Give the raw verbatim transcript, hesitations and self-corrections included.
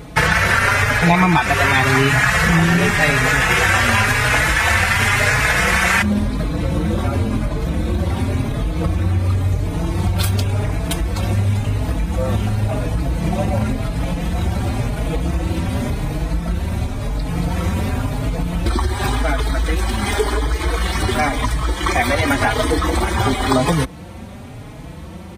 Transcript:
งั้นมาหมัดจะมาตรงนี้ไม่ใช่แต่ไม่ได้มาจากเราก็